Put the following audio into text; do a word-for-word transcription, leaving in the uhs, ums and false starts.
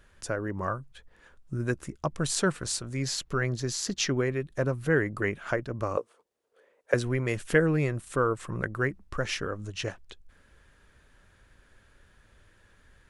I remarked that the upper surface of these springs is situated at a very great height above, as we may fairly infer from the great pressure of the jet.